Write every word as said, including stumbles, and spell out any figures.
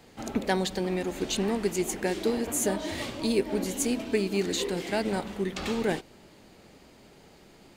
потому что номеров очень много, дети готовятся, и у детей появилась, что отрадно, культура.